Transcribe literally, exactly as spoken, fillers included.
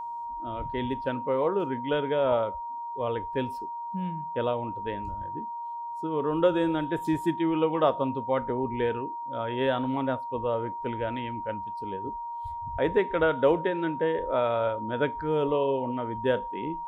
వెళ్ళి చనిపోయేవాళ్ళు రెగ్యులర్గా వాళ్ళకి తెలుసు ఎలా ఉంటుంది అనేది. సో రెండోది ఏంటంటే సీసీటీవీలో కూడా అతనితో పాటు ఎవరు లేరు, ఏ అనుమానాస్పద వ్యక్తులు కానీ ఏం కనిపించలేదు. అయితే ఇక్కడ డౌట్ ఏంటంటే మెదక్లో ఉన్న విద్యార్థి